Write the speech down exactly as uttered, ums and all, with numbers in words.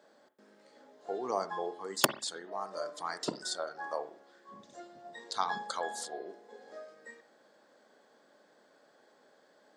好耐無去清水灣兩塊田上路探舅父